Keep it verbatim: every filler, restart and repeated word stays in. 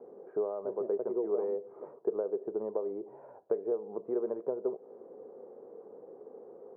nebo Tyson Fury, tyhle věci to mě baví. Takže od té doby neříkám, že tomu